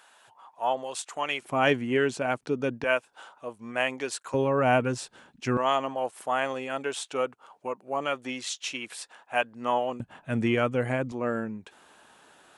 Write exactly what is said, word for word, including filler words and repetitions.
Almost twenty-five years after the death of Mangus Coloradus, Geronimo finally understood what one of these chiefs had known and the other had learned.